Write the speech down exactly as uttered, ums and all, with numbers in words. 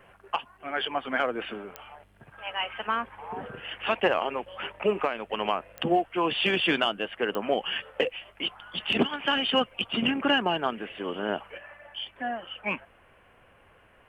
あ、お願いします。梅原です。お願いします。さて、あの今回のこの、まあ、東京収集なんですけれども、えい一番最初はいちねんくらい前なんですよね。うん、